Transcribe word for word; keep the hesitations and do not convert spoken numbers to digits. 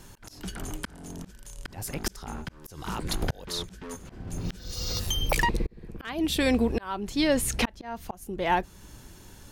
Das Extra zum Abendbrot. Einen schönen guten Abend. Hier ist Katja Vossenberg.